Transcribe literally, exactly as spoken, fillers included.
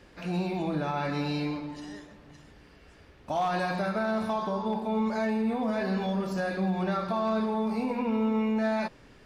الحكيم العليم. قال فما خطبكم أيها المرسلون قالوا إنا